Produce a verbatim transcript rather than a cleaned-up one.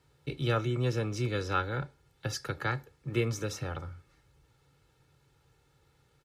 Hi ha línies en ziga-zaga, escacat, dents de serra.